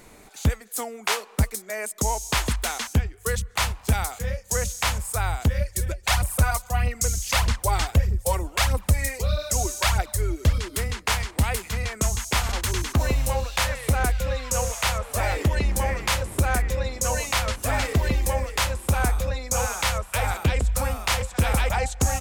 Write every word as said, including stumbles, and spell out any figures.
Chevy tuned up like a NASCAR freestyle. Yeah. Fresh paint job, yeah. Fresh inside. Yeah. Is the outside frame in the trunk wide? Yeah. Or the rounds big? What? Do it right good. good. Lean back, right hand on the plywood. Cream on the inside, clean on the outside. Yeah. Cream on the inside, clean on the outside. Yeah. Cream on the inside, clean on the outside. Ice, ice cream, ice cream, ice cream.